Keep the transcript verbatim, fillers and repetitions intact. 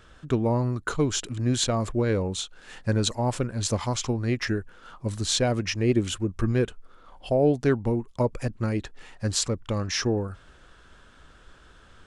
along the coast of New South Wales, and as often as the hostile nature of the savage natives would permit, hauled their boat up at night and slept on shore.